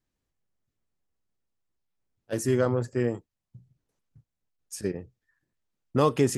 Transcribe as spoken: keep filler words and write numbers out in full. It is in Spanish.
Ahí sí digamos que, sí. No, que sí